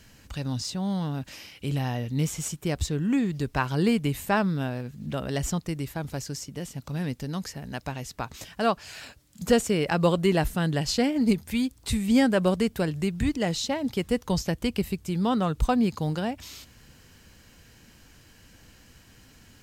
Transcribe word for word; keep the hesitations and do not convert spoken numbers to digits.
prévention et la nécessité absolue de parler des femmes, dans la santé des femmes face au sida, c'est quand même étonnant que ça n'apparaisse pas. Alors, ça, c'est aborder la fin de la chaîne. Et puis, tu viens d'aborder, toi, le début de la chaîne, qui était de constater qu'effectivement, dans le premier congrès,